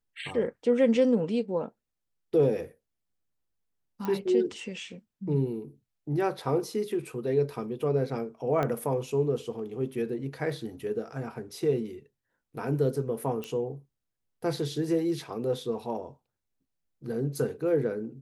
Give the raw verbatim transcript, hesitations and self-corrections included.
是，就认真努力过。对，其哎，这实，确实，嗯，嗯，你要长期去处在一个躺平状态上，偶尔的放松的时候，你会觉得一开始你觉得哎呀很惬意，难得这么放松，但是时间一长的时候，人整个人